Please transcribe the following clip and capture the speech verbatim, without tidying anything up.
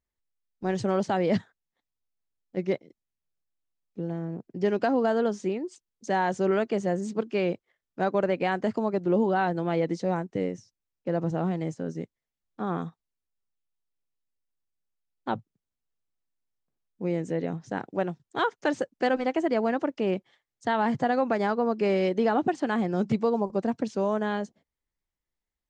Bueno, eso no lo sabía. Es que, claro, yo nunca he jugado los Sims. O sea, solo lo que se hace es porque me acordé que antes como que tú lo jugabas, no me habías dicho antes que la pasabas en eso, sí. Ah, ah, muy en serio. O sea, bueno, ah, pero, se- pero mira que sería bueno porque, o sea, vas a estar acompañado como que, digamos, personajes, ¿no? Tipo como que otras personas.